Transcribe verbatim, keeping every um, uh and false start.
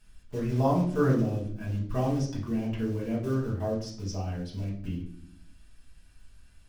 For he longed for her love, and he promised to grant her whatever her heart's desires might be.